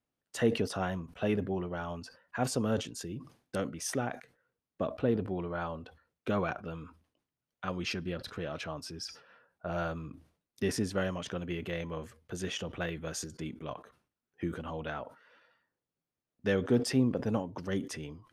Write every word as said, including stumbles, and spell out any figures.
take your time, play the ball around, have some urgency, don't be slack, but play the ball around, go at them, and we should be able to create our chances. Um, this is very much going to be a game of positional play versus deep block. Who can hold out? They're a good team, but they're not a great team.